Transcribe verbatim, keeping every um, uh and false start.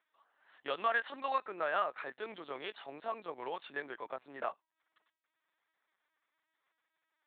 연말에 선거가 끝나야 갈등 조정이 정상적으로 진행될 것 같습니다.